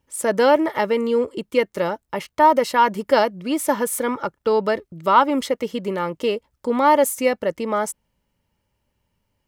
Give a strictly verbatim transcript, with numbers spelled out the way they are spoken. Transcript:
Southern avenue इत्यत्र अष्टादशाधिक द्विसहस्रं October द्वाविंशतिः दिनाङ्के कुमारस्य प्रतिमा स्थापिता।